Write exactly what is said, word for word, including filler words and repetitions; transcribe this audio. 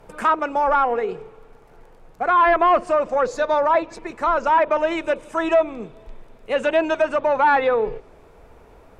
common morality. But I am also for civil rights because I believe that freedom is an indivisible value.